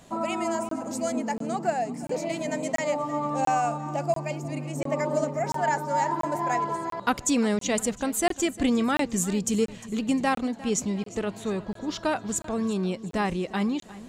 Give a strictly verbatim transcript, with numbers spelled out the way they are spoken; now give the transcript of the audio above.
Времени у нас ушло не так много, к сожалению, нам не дали э, такого количества реквизита, как было в прошлый раз, но я думаю, мы справились. Активное участие в концерте принимают и зрители. Легендарную песню Виктора Цоя «Кукушка» в исполнении Дарьи Аниш